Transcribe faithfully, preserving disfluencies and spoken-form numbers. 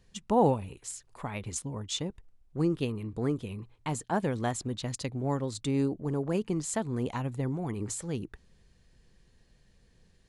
"Boys," cried his lordship, winking and blinking, as other less majestic mortals do when awakened suddenly out of their morning sleep.